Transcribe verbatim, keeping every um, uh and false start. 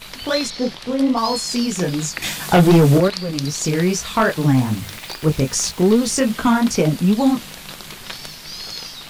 plays the theme all seasons of the award-winning series Heartland with exclusive content you won't